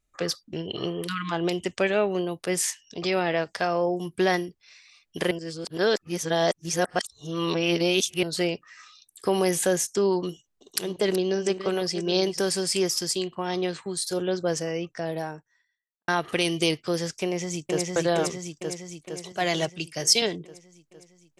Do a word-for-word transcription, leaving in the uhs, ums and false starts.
pues mm, normalmente para uno pues llevar a cabo un plan re- de esos, ¿no? Y esa- y esa- mire, que no sé cómo estás tú en términos de conocimientos o si estos cinco años justo los vas a dedicar a, a aprender cosas que necesitas para, para la aplicación.